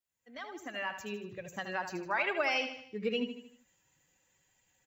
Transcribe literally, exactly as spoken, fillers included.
And then we send it out to you. We're going to send it out to you right away. You're getting